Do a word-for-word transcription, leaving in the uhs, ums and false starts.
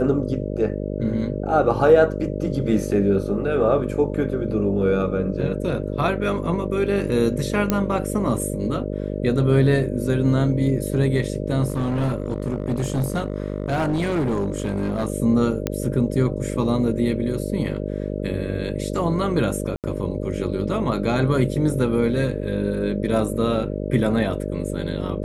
canım gitti. Hı-hı. Abi hayat bitti gibi hissediyorsun değil mi abi? Çok kötü bir durum o ya bence. Evet evet. Harbi ama ama böyle e, dışarıdan baksan aslında ya da böyle üzerinden bir süre geçtikten sonra oturup bir düşünsen ya niye öyle olmuş hani aslında sıkıntı yokmuş falan da diyebiliyorsun ya. E, işte ondan biraz kafamı kurcalıyordu ama galiba ikimiz de böyle e, biraz daha plana yatkınız hani abi